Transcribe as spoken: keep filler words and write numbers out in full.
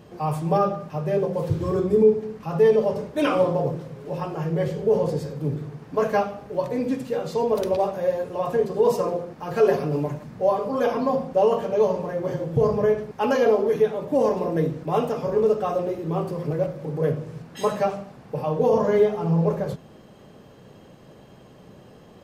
caafimaad hadday noqoto dowladnimo hadday noqoto dhinac walbaba waxaan nahay meesha ugu hooseysa adduunka marka waa in jidkii aan soo maray labaatan iyo toddoba sano aan ka leexano marka oo aan u leexano dalalka naga hormaray waxay ku hormareen annagana wixii aan ku hormarnay maalinta xornimada qaadanay iyo maanta wax naga burbureen marka waxaa ugu horeeya aan horumarkaas